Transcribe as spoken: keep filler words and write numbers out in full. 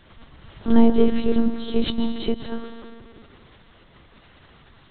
найди фильм хищная птица.